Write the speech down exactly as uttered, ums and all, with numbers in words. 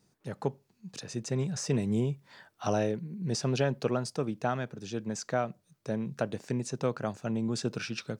Jako přesycený asi není, ale my samozřejmě tohle to vítáme, protože dneska ten, ta definice toho crowdfundingu se trošičku